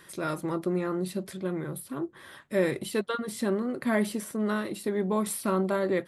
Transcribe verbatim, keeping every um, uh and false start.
lazım adını yanlış hatırlamıyorsam. Ee, işte danışanın karşısına işte bir boş sandalye